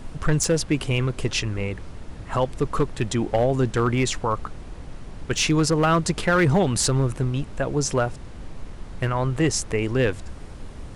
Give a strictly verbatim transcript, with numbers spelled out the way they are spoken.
The princess became a kitchen maid, helped the cook to do all the dirtiest work, but she was allowed to carry home some of the meat that was left, and on this they lived.